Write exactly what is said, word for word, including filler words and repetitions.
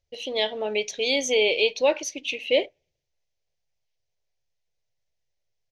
de finir ma maîtrise. Et, et toi, qu'est-ce que tu fais?